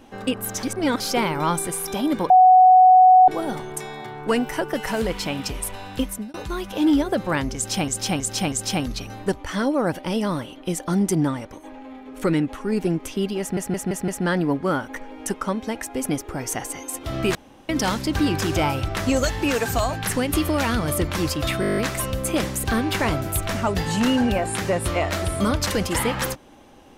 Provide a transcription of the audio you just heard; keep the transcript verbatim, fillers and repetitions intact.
It's time we share our sustainable world. When Coca-Cola changes, it's not like any other brand is change, change, change, changing. The power of A I is undeniable. From improving tedious miss, miss, miss, miss manual work to complex business processes. And after Beauty Day. You look beautiful. twenty-four hours of beauty tricks, tips and trends. How genius this is. March twenty-sixth.